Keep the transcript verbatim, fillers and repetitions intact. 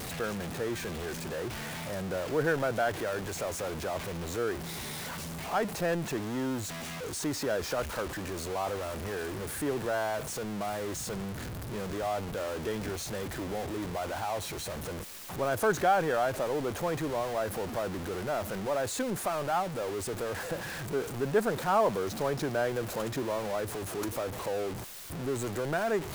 experimentation here today, and uh, we're here in my backyard just outside of Joplin, Missouri. I tend to use C C I shot cartridges a lot around here. You know, field rats and mice and, you know, the odd uh, dangerous snake who won't leave by the house or something. When I first got here, I thought, oh, the twenty-two long rifle would probably be good enough. And what I soon found out, though, was that there, the, the different calibers, twenty-two Magnum, twenty-two long rifle, forty-five Colt, there's a dramatic